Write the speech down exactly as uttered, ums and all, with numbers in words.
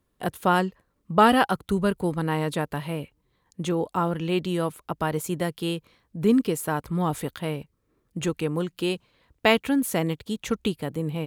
اطفال بارہ اکتوبر کو منایا جاتا ہے جو آور لیڈی آف اپاریسیدا کے دن کے ساتھ موافق ہے جو کہ ملک کے پیٹرون سینٹ کی چھٹی کا دن ہے۔